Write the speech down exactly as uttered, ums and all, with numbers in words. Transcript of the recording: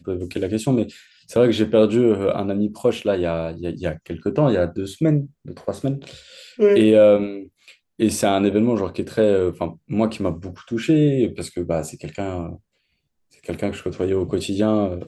peut évoquer la question, mais c'est vrai que j'ai perdu euh, un ami proche là il y a, il y a, il y a quelques temps, il y a deux semaines, deux, trois semaines. Ouais. Et, euh, et c'est un événement genre qui est très, euh, enfin, moi qui m'a beaucoup touché parce que bah, c'est quelqu'un, c'est quelqu'un que je côtoyais au quotidien. euh,